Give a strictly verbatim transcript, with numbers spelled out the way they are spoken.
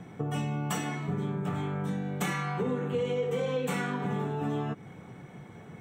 porque veio amor.